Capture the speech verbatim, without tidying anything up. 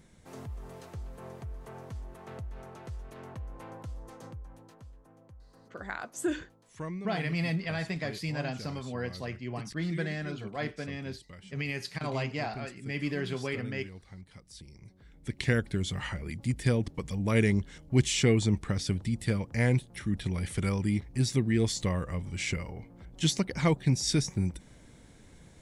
Perhaps. From the right. I mean, and, and I think I've seen that on some of them where it's like, do you want green bananas or ripe bananas? I mean, it's kind of like, yeah, maybe there's a way to make real-time cutscene. The characters are highly detailed, but the lighting, which shows impressive detail and true-to-life fidelity, is the real star of the show. Just look at how consistent